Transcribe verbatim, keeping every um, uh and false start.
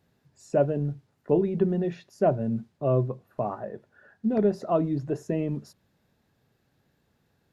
seven fully diminished seven of five. Notice I'll use the same